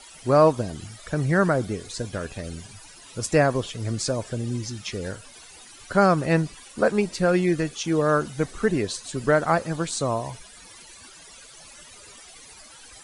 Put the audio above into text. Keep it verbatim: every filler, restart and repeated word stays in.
"Well, then, come here, my dear," said D'Artagnan, establishing himself in an easy chair. "Come, and let me tell you that you are the prettiest soubrette I ever saw."